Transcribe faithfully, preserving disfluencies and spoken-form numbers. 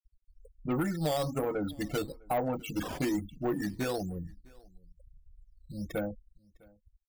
The reason why I'm doing it is because I want you to see what you're dealing with. Okay?